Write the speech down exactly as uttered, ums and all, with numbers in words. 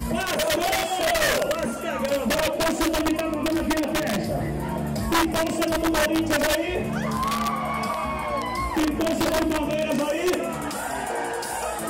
Corinthians aí? Então você vai Palmeiras aí?